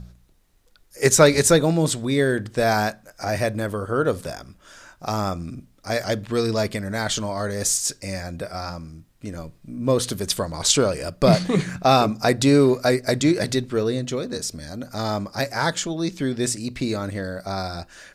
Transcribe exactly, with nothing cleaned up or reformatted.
it's like it's like almost weird that I had never heard of them. Um, I, I really like international artists, and um, you know, most of it's from Australia. But um, I do, I, I do, I did really enjoy this, man. Um, I actually threw this E P on here uh,